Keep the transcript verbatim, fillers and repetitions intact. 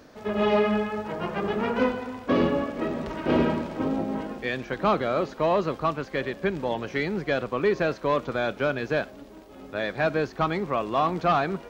In Chicago, scores of confiscated pinball machines get a police escort to their journey's end. They've had this coming for a long time,